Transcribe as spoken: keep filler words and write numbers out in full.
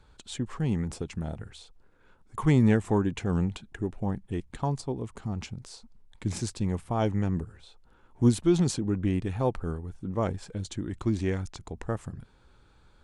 supreme in such matters. The Queen therefore determined to appoint a Council of Conscience, consisting of five members, whose business it would be to help her with advice as to ecclesiastical preferment.